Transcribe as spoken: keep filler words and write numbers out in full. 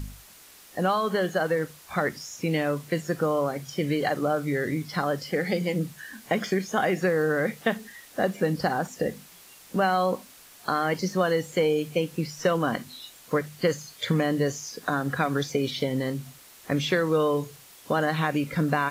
And all those other parts, you know, physical activity. I love your utilitarian exerciser. That's fantastic. Well, uh, I just want to say thank you so much for this tremendous um, conversation. And I'm sure we'll want to have you come back